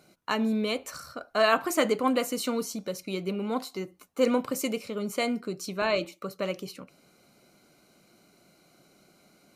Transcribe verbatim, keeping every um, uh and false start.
à m'y mettre. Euh, après, ça dépend de la session aussi, parce qu'il y a des moments, tu es tellement pressé d'écrire une scène que tu y vas et tu te poses pas la question.